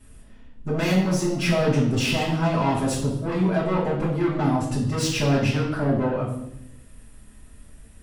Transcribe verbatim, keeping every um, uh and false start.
The man was in charge of the Shanghai office before you ever opened your mouth to discharge your cargo of